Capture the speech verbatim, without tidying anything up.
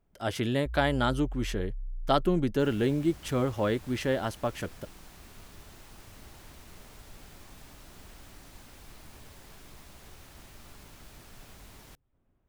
आशिल्ले कांय नाजूक विशय, तातूंभितर लैंगीक छळ हो एक विशय आसपाक शकता.